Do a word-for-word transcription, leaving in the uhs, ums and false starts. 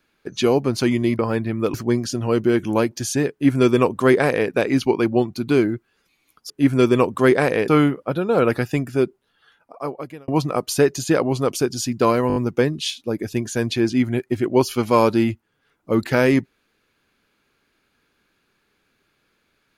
job, and so you need behind him that Winks and Højbjerg like to sit, even though they're not great at it. That is what they want to do, even though they're not great at it. So I don't know. Like I think that I, again, I wasn't upset to see it. I wasn't upset to see Dyer on the bench. Like I think Sanchez, even if it was for Vardy, okay.